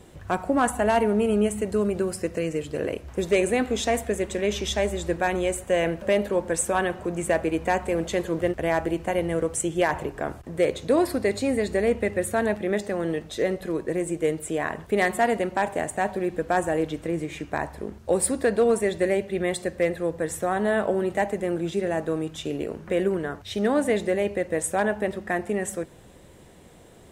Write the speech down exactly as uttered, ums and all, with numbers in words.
Acum salariul minim este două mii două sute treizeci de lei. Deci, de exemplu, șaisprezece lei și șaizeci de bani este pentru o persoană cu dizabilitate în centrul de reabilitare neuropsihiatrică. Deci, două sute cincizeci de lei pe persoană primește un centru rezidențial. Finanțare din partea statului pe baza legii treizeci și patru. o sută douăzeci de lei primește pentru o persoană o unitate de îngrijire la domiciliu, pe lună. Și nouăzeci de lei pe persoană pentru cantină socială.